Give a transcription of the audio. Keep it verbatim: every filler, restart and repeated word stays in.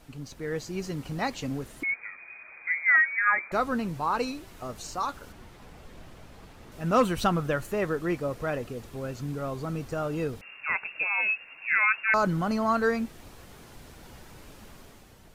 conspiracies in connection with the governing body of soccer. And those are some of their favorite RICO predicates, boys and girls, let me tell you. Fraud and money laundering,